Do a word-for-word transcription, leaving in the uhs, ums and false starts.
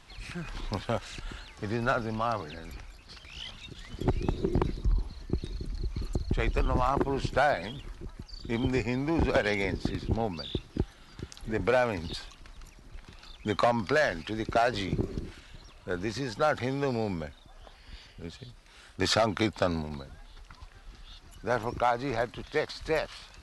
It is not the Mahavira. Chaitanya Mahaprabhu's time, even the Hindus were against his movement. The Brahmins, they complained to the Kaji that this is not Hindu movement, you see, the Sankirtan movement. Therefore Kaji had to take steps